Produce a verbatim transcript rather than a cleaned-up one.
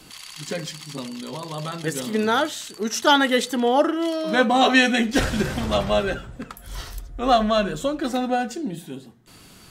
Bıçak çıktı sanılıyor. Vallahi ben de eski görmedim. Günler. üç tane geçti mor. Ve maviye denk geldi. Ulan var ya. Ulan var ya. Son kasanı ben açayım mı istiyorsan?